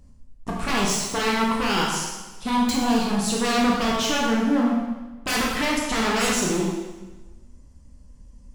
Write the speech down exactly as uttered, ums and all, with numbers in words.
The Christ-final cross came to meet him surrounded by children whom, by the Christ's generosity,